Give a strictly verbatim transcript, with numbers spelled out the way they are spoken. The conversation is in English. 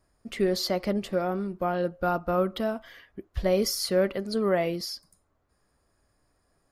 to a second term while Barbotta placed third in the race.